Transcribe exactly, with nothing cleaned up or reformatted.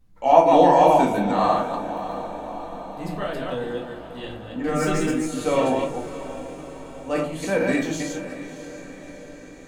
All, more often than not. He's probably third. Yeah. Like, you know what I mean? So, like you said, they just